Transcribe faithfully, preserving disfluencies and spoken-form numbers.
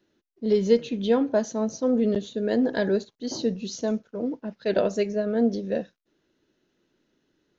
Les étudiants passent ensemble une semaine à l'hospice du Simplon après leurs examens d'hiver.